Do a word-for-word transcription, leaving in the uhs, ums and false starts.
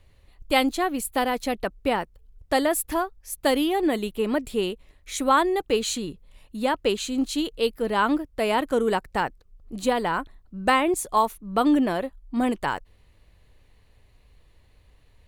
त्यांच्या विस्ताराच्या टप्प्यात तलस्थ स्तरीय नलिकेमध्ये श्वान्न पेशी या पेशींची एक रांग तयार करू लागतात, ज्याला बँड्स ऑफ बंगनर म्हणतात.